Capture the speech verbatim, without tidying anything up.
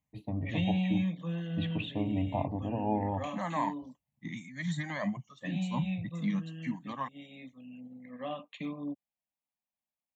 Questo invece è un po' più discorso inventato, però No, no, i invece secondo me ha molto senso, e ti dirò di più, loro